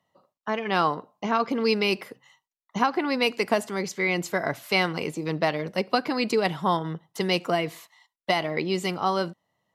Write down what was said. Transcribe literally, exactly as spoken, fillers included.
I don't know. How can we make how can we make the customer experience for our families even better? Like, what can we do at home to make life better using all of